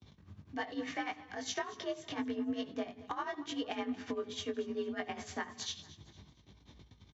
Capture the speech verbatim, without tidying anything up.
But in fact, a strong case can be made that all G M food should be labeled as such.